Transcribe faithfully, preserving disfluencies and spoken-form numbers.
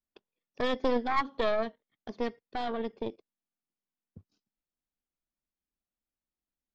Silencing laughter as they pirouetted.